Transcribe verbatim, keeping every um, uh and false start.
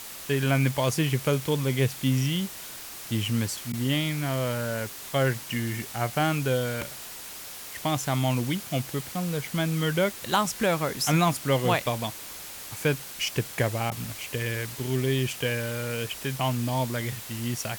L'année passée, j'ai fait le tour de la Gaspésie. Et je me souviens, euh, proche du... Avant de... Je pense à Mont-Louis, on peut prendre le chemin de Murdoch. L'Anse-Pleureuse. Ah, l'Anse-Pleureuse, ouais. Pardon. En fait, j'étais plus capable. J'étais brûlé, j'étais j'étais dans le nord de la Gaspésie, ça